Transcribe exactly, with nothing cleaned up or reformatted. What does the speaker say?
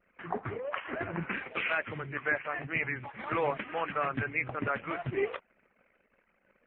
Så här kommer till bästa Smidis blå måndagen den nittonde augusti.